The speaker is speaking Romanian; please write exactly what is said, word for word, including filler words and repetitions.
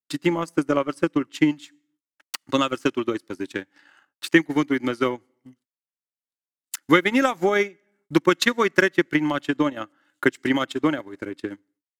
Citim astăzi de la versetul cinci până la versetul doisprezece. Citim cuvântul lui Dumnezeu. Voi veni la voi după ce voi trece prin Macedonia, căci prin Macedonia voi trece.